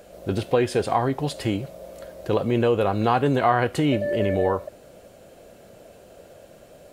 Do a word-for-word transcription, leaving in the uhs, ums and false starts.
the display says R equals T to let me know that I'm not in the R I T anymore.